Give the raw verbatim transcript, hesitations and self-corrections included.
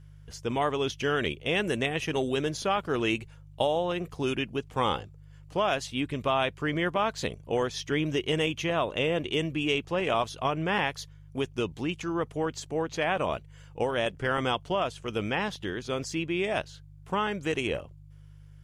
The Marvelous Journey, and the National Women's Soccer League, all included with Prime. Plus, you can buy Premier Boxing or stream the N H L and N B A playoffs on Max with the Bleacher Report Sports add-on, or add Paramount Plus for the Masters on C B S. Prime Video.